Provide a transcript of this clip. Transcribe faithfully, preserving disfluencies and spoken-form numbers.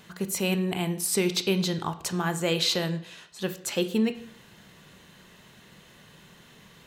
marketing and search engine optimization, sort of taking the